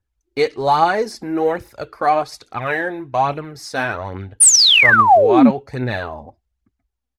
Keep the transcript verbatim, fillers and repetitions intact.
It lies north across Iron Bottom Sound from Guadalcanal.